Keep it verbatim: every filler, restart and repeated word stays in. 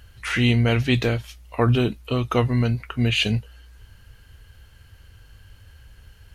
Dmitry Medvedev ordered a government commission.